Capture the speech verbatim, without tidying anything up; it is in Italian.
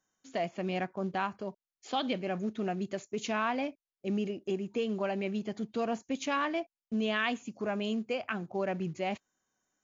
stessa mi hai raccontato, so di aver avuto una vita speciale e, mi, e ritengo la mia vita tuttora speciale, ne hai sicuramente ancora bizzeffe